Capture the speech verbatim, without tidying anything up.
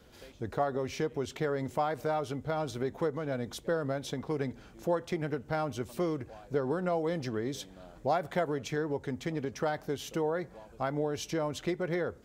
The cargo ship was carrying five thousand pounds of equipment and experiments, including fourteen hundred pounds of food. There were no injuries. Live coverage here will continue to track this story. I'm Morris Jones. Keep it here.